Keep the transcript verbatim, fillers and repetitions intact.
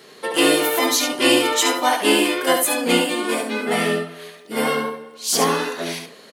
一封信，一句话，一个字，你也没留下。